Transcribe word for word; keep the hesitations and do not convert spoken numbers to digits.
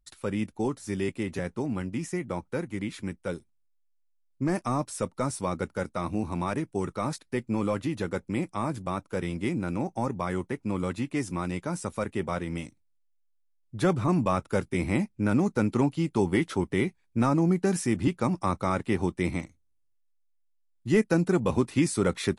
फरीदकोट जिले के जैतो मंडी से डॉक्टर गिरीश मित्तल। मैं आप सबका स्वागत करता हूं हमारे पॉडकास्ट टेक्नोलॉजी जगत में। आज बात करेंगे नैनो और बायोटेक्नोलॉजी के ज़माने का सफ़र के बारे में। जब हम बात करते हैं नैनो तंत्रों की तो वे छोटे नैनोमीटर से भी कम आकार के होते हैं। ये तंत्र बहुत ही सुरक्षित